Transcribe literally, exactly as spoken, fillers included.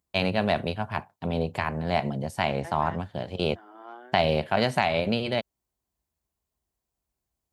แกงนี่ก็แบบมีข้าวผัดอเมริกันนั่นแหละเหมือนจะใส่คล้ายๆซอสมะเขือเทศอ๋อใส่เขาจะใส่นี่ด้วย